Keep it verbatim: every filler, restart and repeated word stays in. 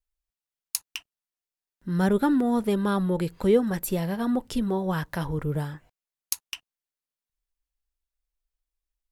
Maruga mothe ma Mũgĩkũyũ matiagaga mũkimo wa kahũrũra.